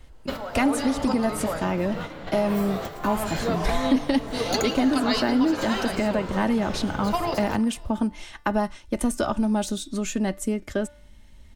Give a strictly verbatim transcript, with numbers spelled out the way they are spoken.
Ganz wichtige letzte Frage. Ähm, Aufrechnung. Ihr kennt das wahrscheinlich, ihr habt das gerade, gerade ja auch schon auf, äh, angesprochen. Aber jetzt hast du auch nochmal so, so schön erzählt, Chris,